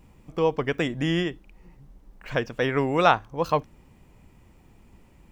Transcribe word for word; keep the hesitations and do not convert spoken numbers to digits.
ตัวปกติดีใครจะไปรู้ล่ะว่าเขา